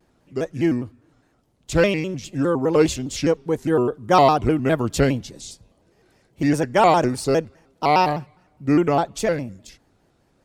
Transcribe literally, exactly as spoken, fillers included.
that you change your relationship with your God who never changes. He is a God who said, I do not change.